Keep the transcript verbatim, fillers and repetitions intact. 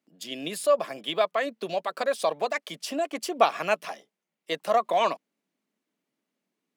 ଜିନିଷ ଭାଙ୍ଗିବା ପାଇଁ ତୁମ ପାଖରେ ସର୍ବଦା କିଛି ନା କିଛି ବାହାନା ଥାଏ। ଏଥର କ'ଣ?